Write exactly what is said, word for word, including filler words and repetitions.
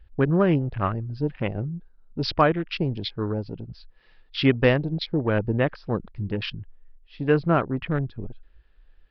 When laying time is at hand, the spider changes her residence. She abandons her web in excellent condition. She does not return to it.